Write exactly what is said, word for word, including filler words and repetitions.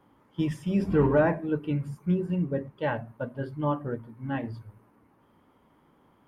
He sees the ragged-looking, sneezing wet cat but does not recognize her.